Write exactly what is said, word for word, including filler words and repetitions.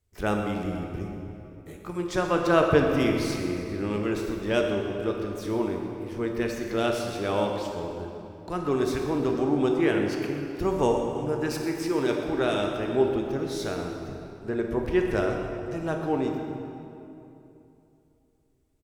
entrambi i libri e cominciava già a pentirsi di non aver studiato con più attenzione i suoi testi classici a Oxford, quando nel secondo volume di Ansky trovò una descrizione accurata e molto interessante delle proprietà dell'aconità.